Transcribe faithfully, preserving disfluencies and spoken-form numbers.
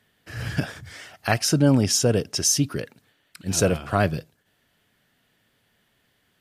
accidentally set it to secret instead uh. of private.